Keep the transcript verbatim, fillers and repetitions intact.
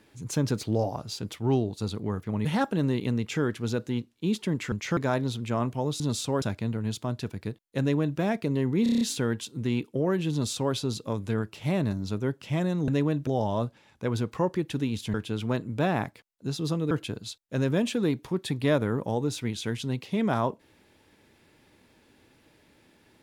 since its laws, its rules, as it were, if you want to. What happened in the in the church was that the Eastern Church, church guidance of John Paul the Second during his pontificate, and they went back and they researched the origins and sources of their canons, of their canon, and they went law that was appropriate to the Eastern churches, went back. This was under the churches. And eventually they put together all this research, and they came out